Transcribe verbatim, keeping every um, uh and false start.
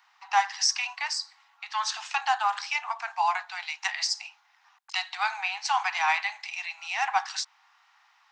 en tyd geskenk is, het ons gevind dat daar geen openbare toilette is nie. Dit dwing mense om by die heiding te urineer wat